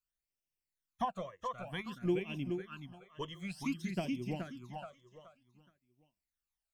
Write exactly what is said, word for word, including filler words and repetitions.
tortoise, tortoise, very slow animal. But if you see cheetah, you run.